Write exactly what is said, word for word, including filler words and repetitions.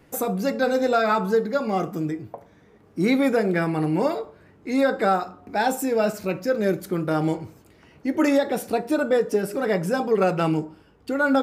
Subject అనేది ఇలా ఆబ్జెక్ట్గా మారుతుంది. ఈ విధంగా మనము ఈ యొక్క ప్యాసివ్ వాయిస్ స్ట్రక్చర్ నేర్చుకుంటాము. ఇప్పుడు ఈ యొక్క స్ట్రక్చర్ బేస్ చేసుకుని ఒక ఎగ్జాంపుల్ రాద్దాము. చూడండి,